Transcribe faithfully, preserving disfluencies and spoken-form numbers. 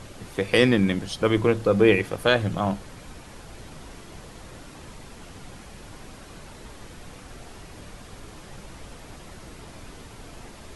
في حين ان مش ده بيكون الطبيعي، ففاهم اه.